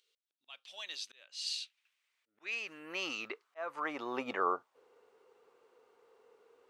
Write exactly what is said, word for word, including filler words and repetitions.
My point is this. We need every leader